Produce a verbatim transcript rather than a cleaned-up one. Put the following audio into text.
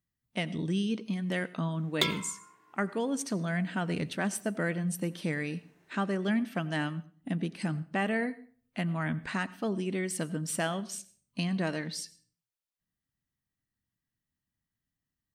and lead in their own ways. Our goal is to learn how they address the burdens they carry, how they learn from them, and become better and more impactful leaders of themselves and others.